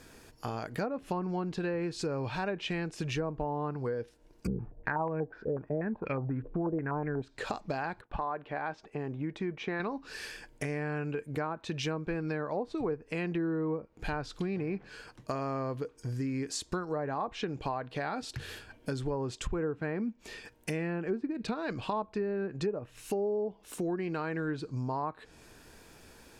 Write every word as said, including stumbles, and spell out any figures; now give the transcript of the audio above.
Uh, got a fun one today, so had a chance to jump on with Alex and Ant of the forty-niners Cutback podcast and YouTube channel, and got to jump in there also with Andrew Pasquini of the Sprint Right Option podcast, as well as Twitter fame, and it was a good time. Hopped in, did a full forty-niners mock